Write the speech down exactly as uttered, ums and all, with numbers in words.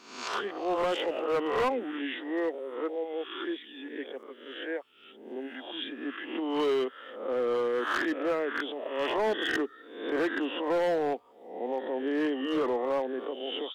On va s'en la main, où les joueurs ont vraiment montré ce qu'ils étaient capables de faire. Donc du coup c'était plutôt euh, euh, très bien et très encourageant, parce que c'est vrai que souvent on, on entendait, oui alors là on n'est pas bon sur